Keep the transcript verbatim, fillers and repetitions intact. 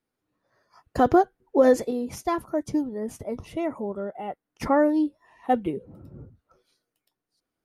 Cuppa was a staff cartoonist and shareholder at Charlie Hebdo.